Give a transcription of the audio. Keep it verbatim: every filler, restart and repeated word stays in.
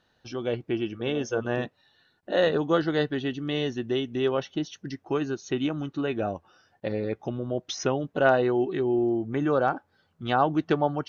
jogar R P G de mesa, né? É, eu gosto de jogar R P G de mesa e D e D, eu acho que esse tipo de coisa seria muito legal. É, como uma opção para eu, eu melhorar em algo e ter uma